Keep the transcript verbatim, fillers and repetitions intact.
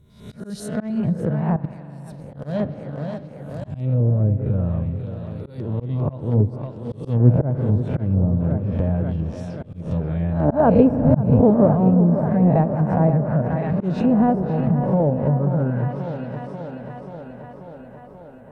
Pursuing is rap. I like, um, the retractable string on the badges. Uh, basically, pull her own string back inside of her. She has control over her